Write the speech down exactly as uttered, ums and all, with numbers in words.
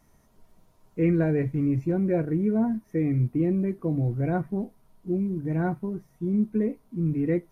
En la definición de arriba se entiende como grafo un grafo simple indirecto.